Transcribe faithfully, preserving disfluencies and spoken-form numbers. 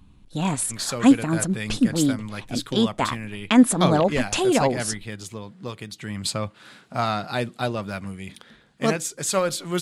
Yes, so I found some peaweed them, like, this and cool ate that, and some oh, little yeah, potatoes. That's like every kid's little little kid's dream. So uh, I I love that movie. And well, it's so it's, it was